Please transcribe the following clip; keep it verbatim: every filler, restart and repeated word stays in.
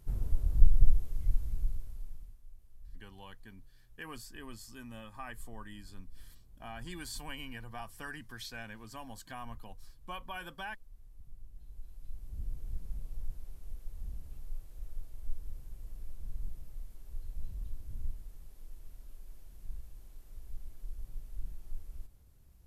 Good look, and it was it was in the high forties, and uh, he was swinging at about thirty percent. It was almost comical. But by the back.